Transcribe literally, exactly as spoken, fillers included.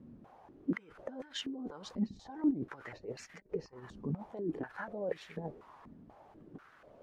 De todos modos, es solo una hipótesis, ya que se desconoce el trazado original.